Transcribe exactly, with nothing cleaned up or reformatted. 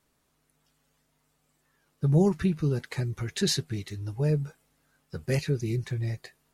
The more people that can participate in the web, the better the Internet.